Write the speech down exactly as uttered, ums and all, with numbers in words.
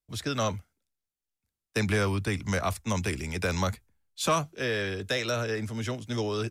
beskeden om, den bliver uddelt med aftenomdeling i Danmark, så øh, daler informationsniveauet